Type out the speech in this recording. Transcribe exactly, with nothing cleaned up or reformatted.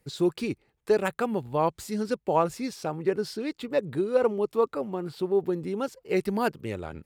سوکھی تہٕ رقم واپسی ہنٛز پالیسی سمجنہٕ سۭتۍ چھ مےٚ غیر متوقع منصوبہٕ بندی منٛز اعتماد میلان۔